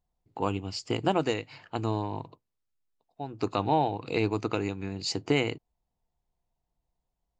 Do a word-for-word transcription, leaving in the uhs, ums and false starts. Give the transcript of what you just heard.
結構ありまして。なので、あの、本とかも英語とかで読むようにしてて、